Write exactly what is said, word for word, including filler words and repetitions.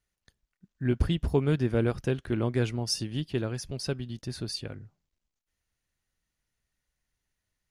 Le prix promeut des valeurs telles que l'engagement civique et la responsabilité sociale.